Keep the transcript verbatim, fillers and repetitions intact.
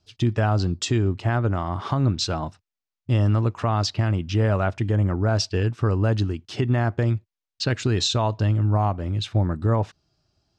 two thousand two, Kavanaugh hung himself in the La Crosse County Jail after getting arrested for allegedly kidnapping, sexually assaulting, and robbing his former girlfriend.